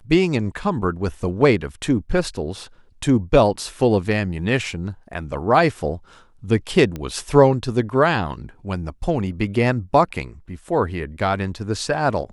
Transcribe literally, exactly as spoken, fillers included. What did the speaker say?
being encumbered with the weight of two pistols, two belts full of ammunition, and the rifle, the kid was thrown to the ground when the pony began bucking before he had got into the saddle.